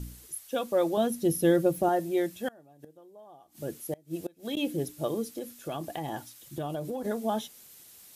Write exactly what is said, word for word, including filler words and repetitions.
Chopra was to serve a five-year term under the law, but said he would leave his post if Trump asked. Donna Warner, Washington.